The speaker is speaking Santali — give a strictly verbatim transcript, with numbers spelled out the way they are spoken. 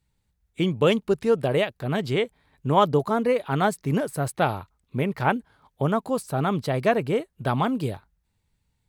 ᱤᱧ ᱵᱟᱹᱧ ᱯᱟᱹᱛᱭᱟᱹᱣ ᱫᱟᱲᱮᱭᱟᱜ ᱠᱟᱱᱟ ᱡᱮ ᱱᱚᱶᱟ ᱫᱳᱠᱟᱱ ᱨᱮ ᱟᱱᱟᱡ ᱛᱤᱱᱟᱹᱜ ᱥᱚᱥᱛᱟᱼᱟ ᱢᱮᱱᱠᱷᱟᱱ ᱚᱱᱟᱠᱚ ᱥᱟᱱᱟᱢ ᱡᱟᱭᱜᱟ ᱨᱮᱜᱮ ᱫᱟᱢᱟᱱ ᱜᱮᱭᱟ ᱾